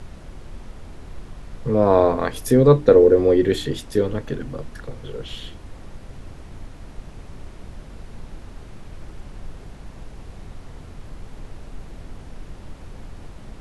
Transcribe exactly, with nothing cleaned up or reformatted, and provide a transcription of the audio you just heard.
まあ、必要だったら俺もいるし、必要なければって感じだし。